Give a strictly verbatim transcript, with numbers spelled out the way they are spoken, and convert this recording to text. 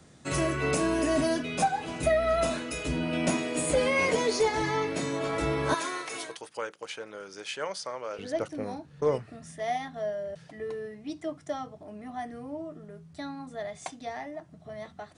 On se retrouve pour les prochaines échéances. Hein. Bah, Exactement. Qu'on... Les concerts, euh, le huit octobre au Murano, le quinze à la Cigale en première partie.